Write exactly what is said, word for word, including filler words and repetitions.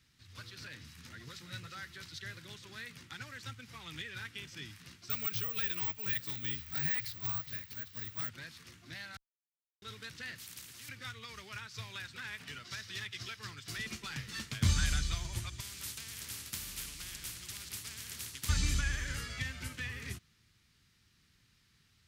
What you say? Are you whistling in the dark just to scare the ghosts away? I know there's something following me that I can't see. Someone sure laid an awful hex on me. A hex? Aw, oh, Tex, that's pretty far-fetched. Man, I'm a little bit tense. If you'd have got a load of what I saw last night, you'd have passed the Yankee Clipper on its maiden flag. Last night I saw up on the little man who wasn't there. He wasn't there again today.